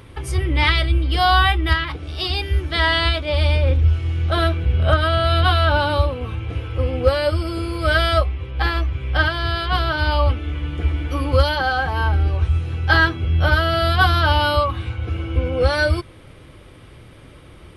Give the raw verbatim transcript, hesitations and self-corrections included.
tonight and you're not invited. Oh, oh, whoa, whoa, oh, oh, whoa, oh, oh, whoa.